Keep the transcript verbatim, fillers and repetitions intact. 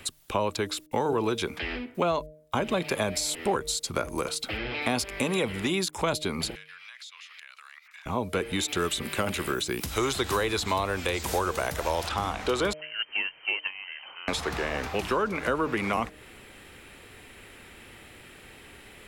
politics, or religion? Well, I'd like to add sports to that list. Ask any of these questions at your next social gathering. I'll bet you stir up some controversy. Who's the greatest modern-day quarterback of all time? Does it the game? Will Jordan ever be knocked